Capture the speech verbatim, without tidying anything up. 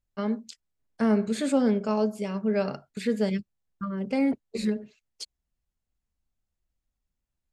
嗯嗯，不是说很高级啊，或者不是怎样啊，但是其实